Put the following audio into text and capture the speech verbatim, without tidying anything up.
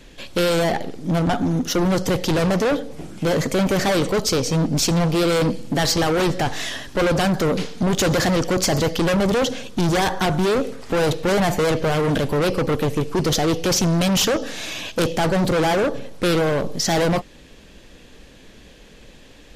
Eh, normal, son unos tres kilómetros, tienen que dejar el coche si, si no quieren darse la vuelta. Por lo tanto, muchos dejan el coche a tres kilómetros y ya a pie pues pueden acceder por algún recoveco, porque el circuito, sabéis que es inmenso, está controlado, pero sabemos